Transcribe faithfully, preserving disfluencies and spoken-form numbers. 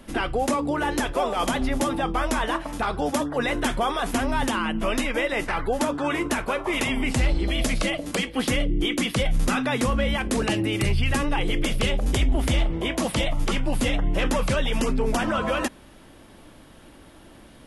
Takuba kulanda konga bachibonza bangala takuba kuleta kwa masangala Tony Vele takuba kulita kwa pirifishe ibifishe bipushe ipifye maka yobe ya kulandire nshiranga ipifye ipufye ipufye ipufye ebo vyoli mutungwano vyola